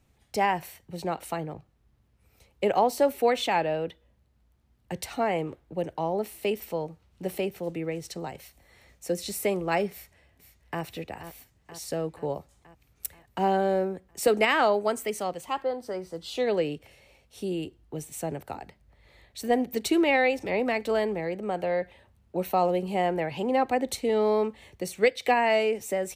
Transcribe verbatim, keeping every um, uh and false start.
death was not final. It also foreshadowed a time when all of faithful, the faithful will be raised to life. So it's just saying life after death. So cool. Um, so now, once they saw this happen, so they said, surely he was the Son of God. So then the two Marys, Mary Magdalene, Mary the mother, were following him. They were hanging out by the tomb. This rich guy says